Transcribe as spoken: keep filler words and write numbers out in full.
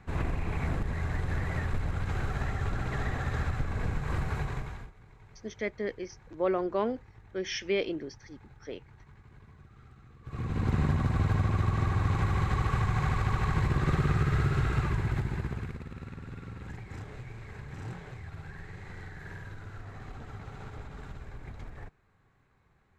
Die Stätte ist Wollongong durch Schwerindustrie geprägt.